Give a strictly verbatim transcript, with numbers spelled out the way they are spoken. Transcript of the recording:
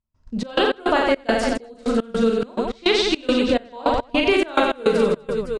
জলপ্রপাতের কাছে পৌঁছানোর জন্য শেষ কিলোমিটার পথ হেঁটে যাওয়ার প্রয়োজন।